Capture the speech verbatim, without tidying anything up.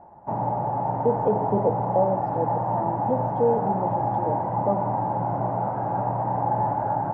Its exhibits illustrate the town's history and the history of Soma.